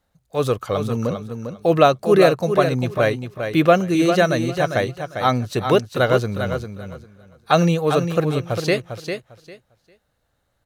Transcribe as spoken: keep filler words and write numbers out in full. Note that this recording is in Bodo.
अजद खालामदोंमोन, अब्ला कुरियार कम्पानिनिफ्राय बिबान गैयै जानायनि थाखाय आं जोबोद रागा जोंदोंमोन। आंनि अजदफोरनि फारसे